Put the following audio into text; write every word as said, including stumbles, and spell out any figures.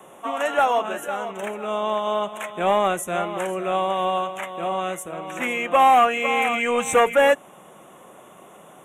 دونه جواب حسن مولا یا حسن مولا یا حسن زیبایی یوسف